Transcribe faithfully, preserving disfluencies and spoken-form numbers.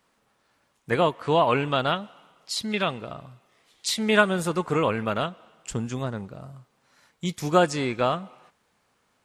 내가 그와 얼마나 친밀한가, 친밀하면서도 그를 얼마나 존중하는가. 이 두 가지가